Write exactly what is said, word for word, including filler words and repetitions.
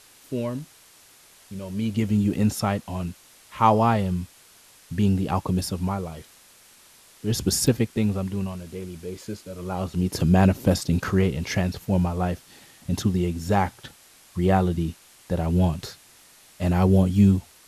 form, you know, me giving you insight on how I am being the alchemist of my life. There's specific things I'm doing on a daily basis that allows me to manifest and create and transform my life into the exact reality that I want. And I want you